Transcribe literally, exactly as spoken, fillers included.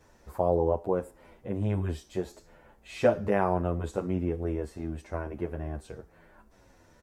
follow up with, and he was just shut down almost immediately as he was trying to give an answer.